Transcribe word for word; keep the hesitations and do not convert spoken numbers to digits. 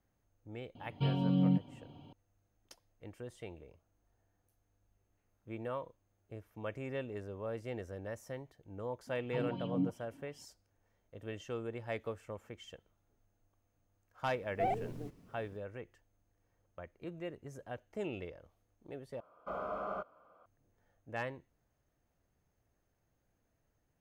may act as a protection. Interestingly, we know if material is a virgin, is a nascent, no oxide layer on top of the surface, it will show very high coefficient of friction, high adhesion, high wear rate. But if there is a thin layer, maybe say, then